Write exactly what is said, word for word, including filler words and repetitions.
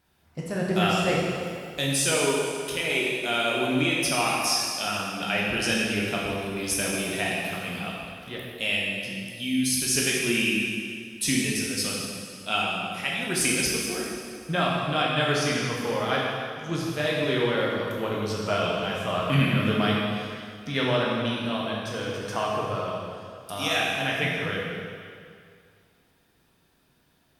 It's in a different Um, state. and so, Kay, uh, when we had talked, um, I had presented you a couple of movies that we had had coming up. Yeah. And you specifically tuned into this one. Um, had you ever seen this before? No, no, I'd never seen it before. I was vaguely aware of what it was about, and I thought, mm-hmm. you know, there might be a lot of meat on it to, to talk about. Uh, yeah. And I think there is.